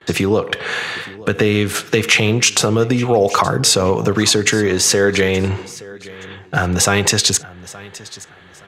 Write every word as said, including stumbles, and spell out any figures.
if you looked. But they've they've changed some of the role cards. So the researcher is Sarah Jane. Um, the scientist is